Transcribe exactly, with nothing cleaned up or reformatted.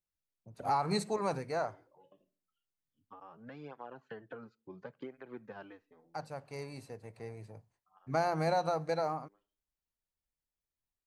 अच्छा, army school में थे क्या? हाँ नहीं, हमारा सेंट्रल स्कूल था, केंद्र विद्यालय से हूँ मैं। अच्छा, केवी से थे, केवी से। हाँ मैं मेरा था, मेरा। तो मैं